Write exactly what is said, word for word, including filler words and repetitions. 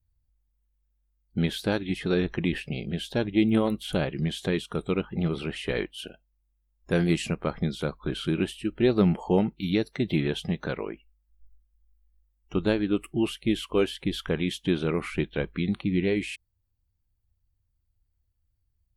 Места, где человек лишний, места, где не он царь, места, из которых не возвращаются. Там вечно пахнет затхлой сыростью, прелым мхом и едкой древесной корой. Туда ведут узкие, скользкие, скалистые, заросшие тропинки, виляющие